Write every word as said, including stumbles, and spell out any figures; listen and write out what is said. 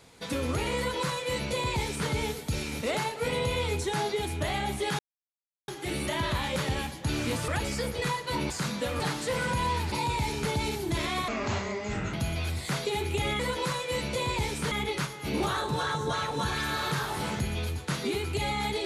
The rhythm when you're dancing, every inch of your special desire. This rush is never the natural ending now. You get it when you're dancing. Wow, wow, wow, wow. You get it.